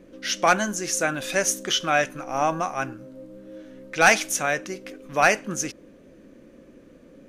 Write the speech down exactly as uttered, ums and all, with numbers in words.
spannen sich seine festgeschnallten Arme an. Gleichzeitig weiten sich